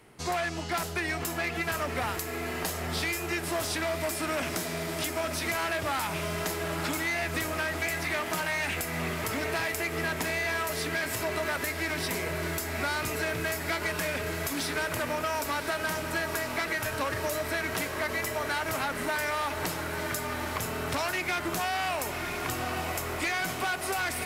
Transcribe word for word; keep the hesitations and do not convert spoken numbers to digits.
ここへ向かって行くべきなのか、真実を知ろうとする気持ちがあればクリエイティブなイメージが生まれ、具体的な提案を示すことができるし、何千年かけて失ったものをまた何千年かけて取り戻せるきっかけにもなるはずだよ。とにかくもう原発は必